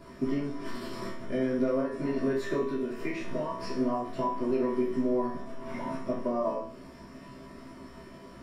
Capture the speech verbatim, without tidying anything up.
And uh, let me, let's go to the fish box, and I'll talk a little bit more about